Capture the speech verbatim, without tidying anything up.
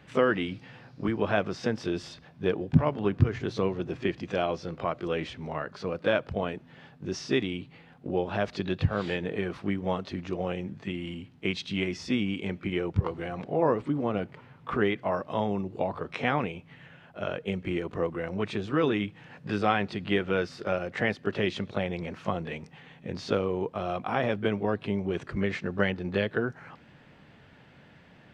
thirty, we will have a census that will probably push us over the fifty thousand population mark. So at that point, the city will have to determine if we want to join the H G A C M P O program or if we want to create our own Walker County uh, M P O program, which is really designed to give us uh, transportation planning and funding. And so uh, I have been working with Commissioner Brandon Decker